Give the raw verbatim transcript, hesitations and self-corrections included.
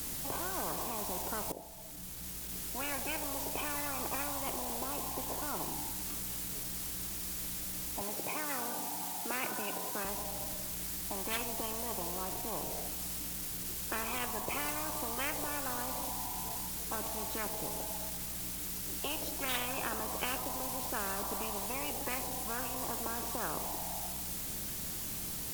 Power has a purpose. We are given this power in order that we might become. And this power might be expressed in day-to-day living like this. I have the power to live my life or to reject it. Each day I must actively decide to be the very best version of myself.